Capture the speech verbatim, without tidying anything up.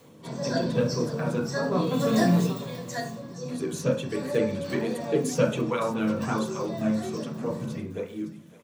Utensils as a because it was such a big thing, and it's, it's such a well-known household name sort of property that you